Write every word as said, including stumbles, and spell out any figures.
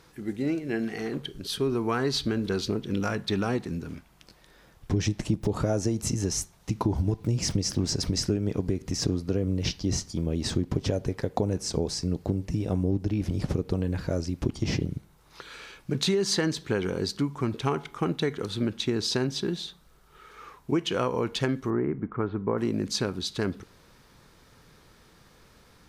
A beginning and an end, and so the wise man does not delight in them. Požitky pocházející ze styku hmotných smyslů se smyslovými objekty jsou zdrojem neštěstí, mají svůj počátek a konec, o synu Kunti, a moudrý v nich proto nenachází potěšení. Material sense pleasure is due contact of the material senses, which are all temporary because the body in itself is temporary.